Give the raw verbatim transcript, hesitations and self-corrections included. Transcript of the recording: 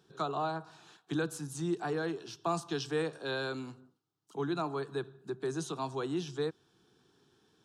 colère. Puis là, tu te dis, aïe, aïe, je pense que je vais, euh, au lieu de, de peser sur envoyer, je vais